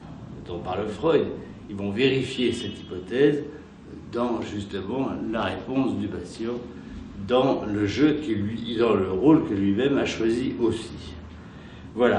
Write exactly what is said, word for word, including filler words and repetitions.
dont parle Freud, ils vont vérifier cette hypothèse dans justement la réponse du patient, dans le jeu, qui lui, dans le rôle que lui-même a choisi aussi. Voilà.